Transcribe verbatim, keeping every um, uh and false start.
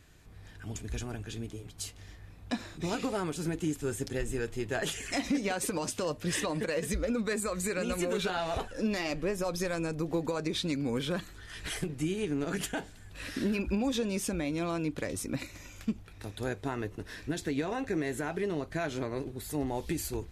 A muž mi kaže, moram, kaže mi Dimić. Blago vama što smete isto da se prezivate i dalje. Ja sam ostala pri svom prezimenu, bez obzira na muža. Nisi dožavala? Ne, bez obzira na dugogodišnjeg muža. Divno, da. Ni muža nisam menjala, ni prezime. To, to je pametno. Znaš šta, Jovanka me je zabrinula, kaže u svom opisu